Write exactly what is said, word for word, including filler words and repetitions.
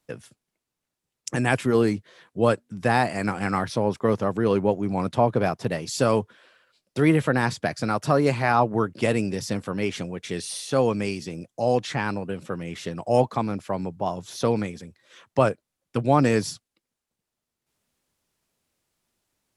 And that's really what that and, and our soul's growth are really what we want to talk about today. So three different aspects, and I'll tell you how we're getting this information, which is so amazing, all channeled information, all coming from above. So amazing. But the one is